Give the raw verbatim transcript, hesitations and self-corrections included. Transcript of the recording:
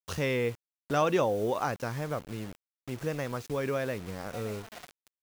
โอเคแล้วเดี๋ยวอาจจะให้แบบมีมีเพื่อนในมาช่วยด้วยอะไรอย่างเงี้ยเออ